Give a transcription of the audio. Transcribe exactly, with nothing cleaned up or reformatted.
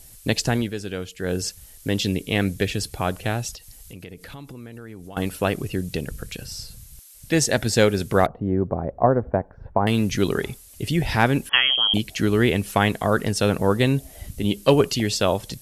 Next time you visit Ostras, mention the Ambitious Podcast and get a complimentary wine flight with your dinner purchase. This episode is brought to you by Artifacts Fine Jewelry. If you haven't found unique jewelry and fine art in Southern Oregon, then you owe it to yourself to